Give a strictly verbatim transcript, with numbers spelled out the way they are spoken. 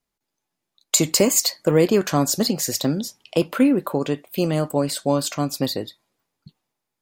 To test the radio transmitting systems, a pre-recorded female voice was transmitted.